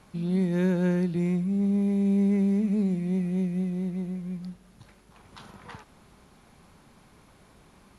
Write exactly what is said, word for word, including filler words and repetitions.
يا ليل